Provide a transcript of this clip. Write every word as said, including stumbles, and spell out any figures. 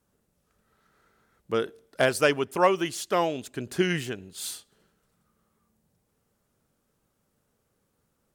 But as they would throw these stones, contusions